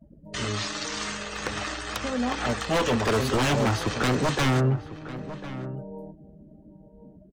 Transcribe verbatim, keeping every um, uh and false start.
Teruslah masukkan udang.